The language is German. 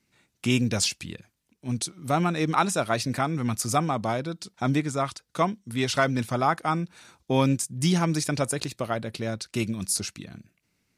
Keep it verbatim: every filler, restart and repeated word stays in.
gegen das Spiel. Und weil man eben alles erreichen kann, wenn man zusammenarbeitet, haben wir gesagt, komm, wir schreiben den Verlag an und die haben sich dann tatsächlich bereit erklärt, gegen uns zu spielen.